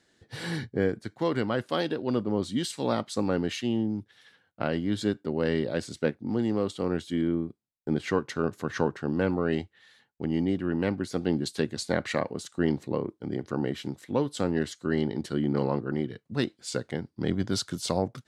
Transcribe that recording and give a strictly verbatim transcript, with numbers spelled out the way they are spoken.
Uh, to quote him, I find it one of the most useful apps on my machine. I use it the way I suspect many most owners do in the short term for short-term memory. When you need to remember something, just take a snapshot with screen float, and the information floats on your screen until you no longer need it. Wait a second, maybe this could solve the